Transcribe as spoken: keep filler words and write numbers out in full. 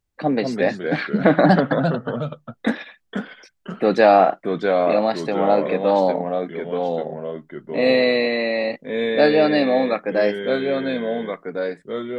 勘弁して。とじゃあ、読ませてもらうけど、えー、ラジオネーム音楽大好き。ラジオネーム音楽大好き。